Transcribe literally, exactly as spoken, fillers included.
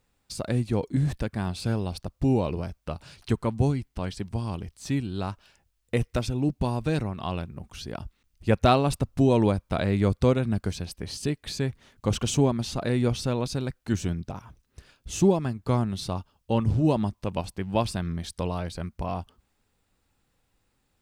ei ole yhtäkään sellaista puoluetta, joka voittaisi vaalit sillä, että se lupaa veronalennuksia. Ja tällaista puoluetta ei ole todennäköisesti siksi, koska Suomessa ei ole sellaiselle kysyntää. Suomen kansa on huomattavasti vasemmistolaisempaa